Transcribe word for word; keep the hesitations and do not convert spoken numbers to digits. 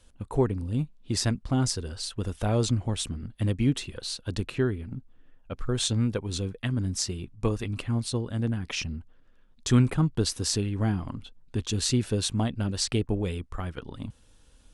Accordingly, he sent Placidus with a thousand horsemen, and Ebutius, a decurion, a person that was of eminency both in counsel and in action, to encompass the city round, that Josephus might not escape away privately.